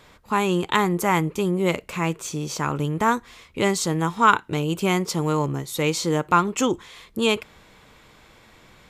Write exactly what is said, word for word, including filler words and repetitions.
欢迎按赞、订阅、开启小铃铛。愿神的话每一天成为我们随时的帮助。你也